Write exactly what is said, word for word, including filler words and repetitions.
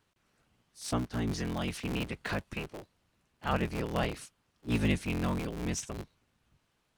Sometimes in life you need to cut people out of your life, even if you know you'll miss them.